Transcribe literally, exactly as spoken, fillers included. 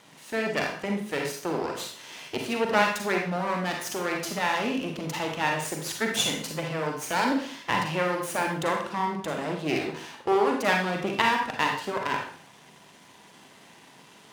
further than first thought. If you would like to read more on that story today, you can take out a subscription to the Herald Sun at herald sun dot com dot a u or download the app at your app